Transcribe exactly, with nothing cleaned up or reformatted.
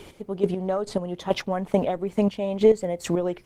people give you notes, and when you touch one thing, everything changes, and it's really